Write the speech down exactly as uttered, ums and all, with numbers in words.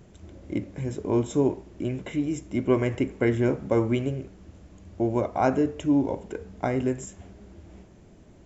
it has also increased diplomatic pressure by winning over other two of the island's